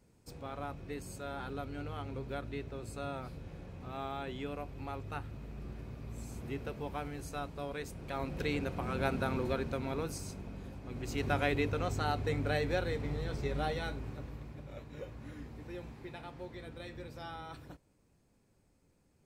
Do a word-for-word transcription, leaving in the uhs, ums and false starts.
Para at least uh, alam nyo no, ang lugar dito sa uh, Europe, Malta. Dito po kami sa tourist country. Napakagandang lugar ito mga lods. Magbisita kayo dito no, sa ating driver. Tingnan nyo si Ryan. Ito yung pinakapogi na driver sa